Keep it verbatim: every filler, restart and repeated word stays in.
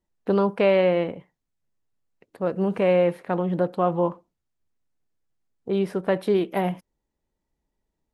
Tu não quer, tu não quer ficar longe da tua avó. E isso tá te, é,